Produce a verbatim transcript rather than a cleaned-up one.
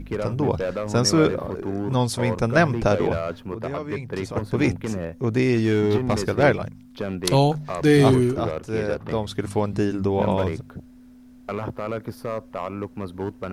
Ändå. Sen så någon som vi inte har nämnt här då, och det har vi inte svart på vitt, och det är ju Pascal Wehrlein. Ja, det är ju att, att de skulle få en deal då av